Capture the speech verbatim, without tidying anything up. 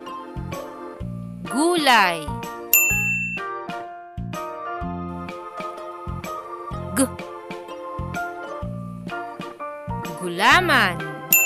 Gulay. G. Gulaman.